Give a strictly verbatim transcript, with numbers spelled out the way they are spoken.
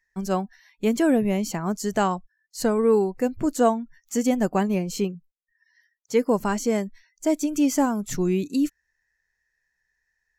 当中，研究人员想要知道收入跟不忠之间的关联性，结果发现在经济上处于依